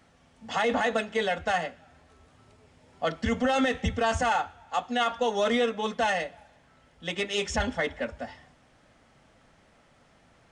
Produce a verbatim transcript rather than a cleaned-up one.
भाई भाई बन के लड़ता है, और त्रिपुरा में तिपरासा अपने आप को वॉरियर बोलता है, लेकिन एक संग फाइट करता है।